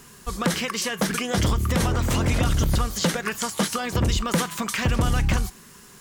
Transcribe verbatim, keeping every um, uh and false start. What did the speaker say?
Man kennt dich als Beginner, trotz der motherfucking achtundzwanzig Battles hast du's langsam nicht mehr satt, von keinem anerkannt.